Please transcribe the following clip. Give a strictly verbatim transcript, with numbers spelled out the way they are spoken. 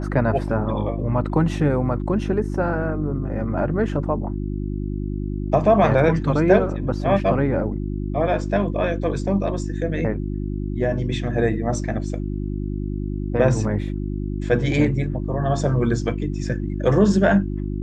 ماسكه نفسها اه. وما تكونش وما تكونش لسه م- مقرمشه طبعا. اه طبعا، يعني لا تكون لازم طريه استوت. بس اه مش طبعا. طريه قوي. اه لا استوت، اه طب استوت اه، بس فاهم ايه، حلو. يعني مش مهرية ماسكة نفسها. حلو بس كده. ماشي. فدي ايه، حلو. دي المكرونة مثلا والسباكيتي سهلين. الرز بقى